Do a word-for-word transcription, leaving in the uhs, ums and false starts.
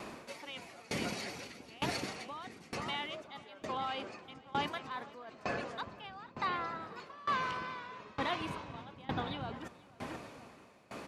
Three. Okay. Both marriage and employ employment are good. Oke, okay, mantap. Padahal iseng banget ya, taunya bagus.